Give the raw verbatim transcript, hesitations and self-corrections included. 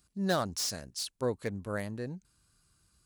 Nonsense, broke in Brandon.